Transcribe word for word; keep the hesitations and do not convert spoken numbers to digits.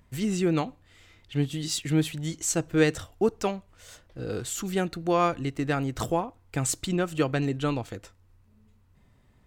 visionnant, je me suis dit, je me suis dit ça peut être autant euh, Souviens-toi l'été dernier trois qu'un spin-off d'Urban Legend en fait.